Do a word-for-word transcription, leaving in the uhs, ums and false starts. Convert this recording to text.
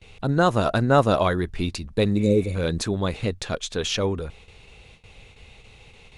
Another, another, I repeated, bending over her until my head touched her shoulder.